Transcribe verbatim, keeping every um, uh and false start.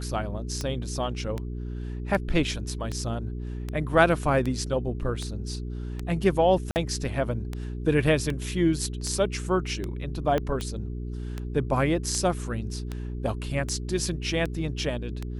broke silence, saying to Sancho, "Have patience, my son, and gratify these noble persons, and give all thanks to heaven that it has infused such virtue into thy person, that by its sufferings thou canst disenchant the enchanted,